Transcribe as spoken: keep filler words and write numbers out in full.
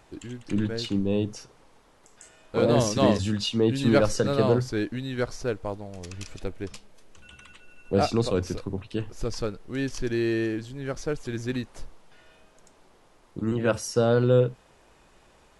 Ultimate. Ultimate. Euh, ouais, non, c'est non. Les Ultimate Univers... Universal non, Cable. Non, c'est Universal, pardon, euh, il faut t'appeler. Ouais, ah, sinon ça aurait été trop compliqué. Ça sonne. Oui, c'est les Universal, c'est les élites. Universal.